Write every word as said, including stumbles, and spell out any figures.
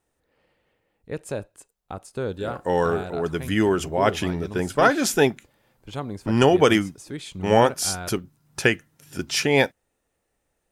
Ett sätt att stödja or or the viewers watching the things. But I just think nobody wants to take the chance.